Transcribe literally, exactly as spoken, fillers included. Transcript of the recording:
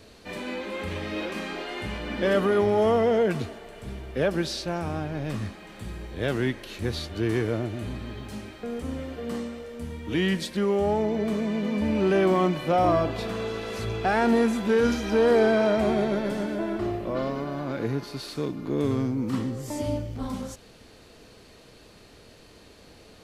Every word, every sigh, every kiss, dear, leads to only one thought, and it's this, dear. Oh, it's so good.